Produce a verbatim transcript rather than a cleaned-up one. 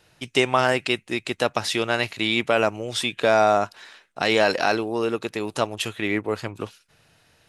y temas de que te, que te apasionan escribir para la música. ¿Hay al- algo de lo que te gusta mucho escribir, por ejemplo?